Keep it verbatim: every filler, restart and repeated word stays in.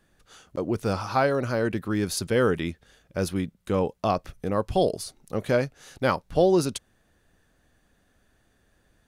but with a higher and higher degree of severity as we go up in our poles. Okay? Now, pole is a